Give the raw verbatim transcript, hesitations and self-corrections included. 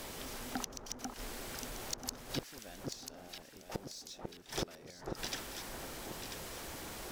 If event uh, equals to player